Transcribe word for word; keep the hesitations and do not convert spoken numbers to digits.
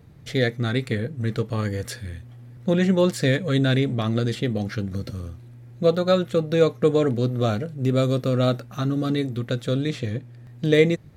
সে এক নারীকে মৃত পাওয়া গেছে। পুলিশ বলছে ওই নারী বাংলাদেশি বংশোদ্ভূত। গতকাল চোদ্দই অক্টোবর বুধবার দিবাগত রাত আনুমানিক দুটা চল্লিশে লেইনি